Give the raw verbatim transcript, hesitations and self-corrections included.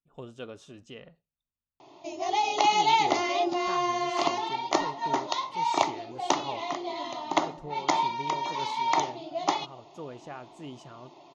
或是这个世界。第一点，大学时间最多最闲的时候，拜托请利用这个时间好好做一下自己想要